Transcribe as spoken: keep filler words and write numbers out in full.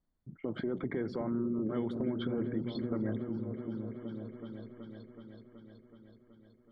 Pero fíjate que son, me gusta mucho el tips también.